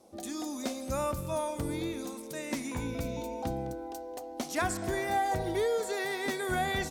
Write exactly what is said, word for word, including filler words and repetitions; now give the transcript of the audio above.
Doing a for real thing. Just create music.